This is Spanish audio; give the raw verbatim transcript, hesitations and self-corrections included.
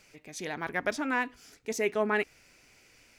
Que si la marca personal, que si hay como